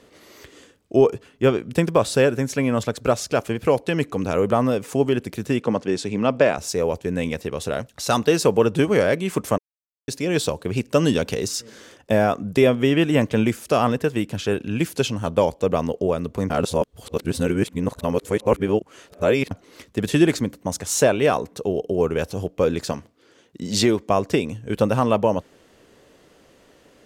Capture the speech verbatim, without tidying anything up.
Och jag tänkte bara säga, jag tänkte slänga in någon slags brasklapp, för vi pratar ju mycket om det här och ibland får vi lite kritik om att vi är så himla bäsiga och att vi är negativa och sådär. Samtidigt så, både du och jag äger ju fortfarande investerar ju saker, vi hittar nya case. Eh, det vi vill egentligen lyfta, anledningen till att vi kanske lyfter sådana här data ibland och ändå på en här så det betyder liksom inte att man ska sälja allt och, och du vet, hoppa liksom, ge upp allting, utan det handlar bara om att